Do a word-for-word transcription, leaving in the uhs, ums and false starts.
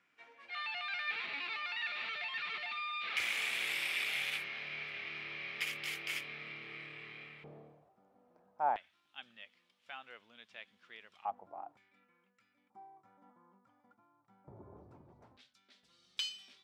Hi, I'm Nick, founder of Lunatech and creator of Aquabot.